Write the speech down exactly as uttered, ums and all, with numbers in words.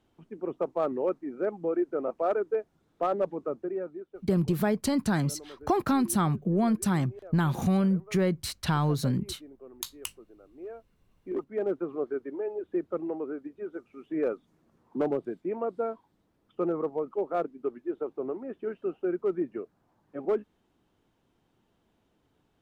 προς τα πάνω, ότι δεν μπορείτε να πάρετε πάνω από τα τρία δισεκατομμύρια. Them divide ten times. Con count them one time. Na hundred thousand. Την οικονομική αυτοδυναμία, η οποία είναι θεσμοθετημένη σε υπερνομοθετικής εξουσίας νομοθετήματα, στον Ευρωπαϊκό Χάρτη Τοπικής Αυτονομίας και όχι στο εσωτερικό δίκαιο. Εγώ